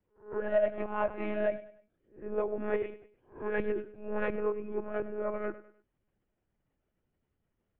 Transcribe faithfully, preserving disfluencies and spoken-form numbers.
இந்த உண்மையை உலகில் உலகில் ஒதுங்கி உலகில்